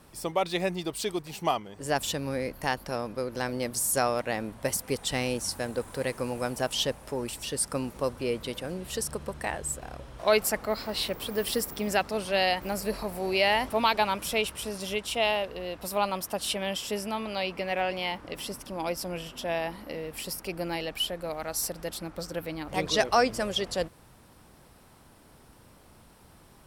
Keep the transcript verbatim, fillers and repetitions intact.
Są bardziej chętni do przygód niż mamy. Zawsze mój tato był dla mnie wzorem, bezpieczeństwem, do którego mogłam zawsze pójść, wszystko mu powiedzieć. On mi wszystko pokazał. Ojca kocha się przede wszystkim za to, że nas wychowuje, pomaga nam przejść przez życie, pozwala nam stać się mężczyzną, no i generalnie wszystkim ojcom życzę wszystkiego najlepszego oraz serdeczne pozdrowienia. Także ojcom życzę